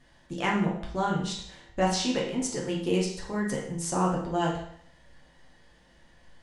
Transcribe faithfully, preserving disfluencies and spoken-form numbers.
The animal plunged. Bathsheba instantly gazed towards it and saw the blood.